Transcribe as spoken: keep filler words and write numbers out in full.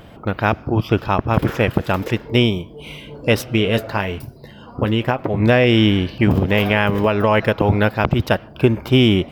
นะครับผู้สื่อข่าวภาคพิเศษประจำซิดนีย์ เอส บี เอส ไทยวันนี้ครับผมได้อยู่ในงานวันลอยกระทงนะครับที่จัดขึ้นที่